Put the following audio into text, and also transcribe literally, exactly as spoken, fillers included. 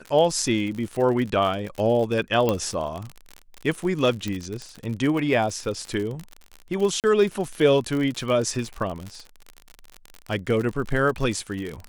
all see before we die all that Ella saw. If we love Jesus and do what he asks us to, he will surely fulfill to each of us his promise. I go to prepare a place for you.